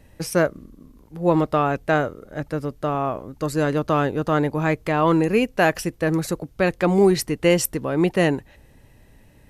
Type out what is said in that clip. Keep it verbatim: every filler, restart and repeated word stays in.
Tässä huomataan, että, että tota, tosiaan jotain, jotain niin kuin häikkää on, niin riittääkö sitten esimerkiksi joku pelkkä muistitesti vai miten,